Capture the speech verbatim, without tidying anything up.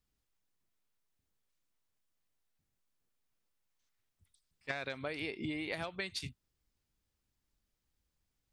Caramba, e, e realmente